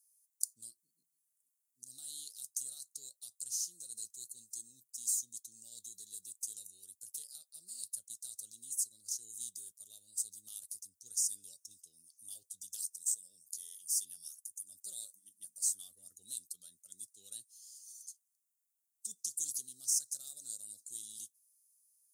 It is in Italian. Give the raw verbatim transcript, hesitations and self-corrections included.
non, non hai attirato, a prescindere dai tuoi contenuti, subito un odio degli addetti ai lavori? Perché a, a me è capitato all'inizio, quando facevo video e parlavo, non so, di marketing, pur essendo appunto un, un autodidatta, non sono uno che insegna marketing, no? Però mi, mi appassionava come argomento da imprenditore. Tutti quelli che mi massacravano erano quelli